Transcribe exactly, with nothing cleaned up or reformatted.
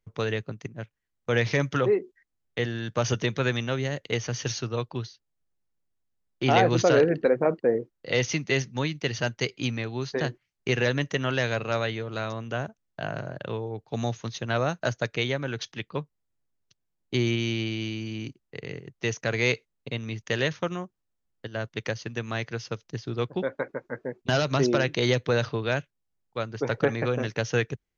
podría continuar. Por ejemplo, sí. el pasatiempo de mi novia es hacer sudokus. Y ah, le gusta. Es interesante. Es, es muy interesante y me gusta. Sí. Y realmente no le agarraba yo la onda uh, o cómo funcionaba hasta que ella me lo explicó. Y eh, descargué en mi teléfono la aplicación de Microsoft de Sudoku. Nada más sí. para que ella pueda jugar cuando está conmigo en el caso de que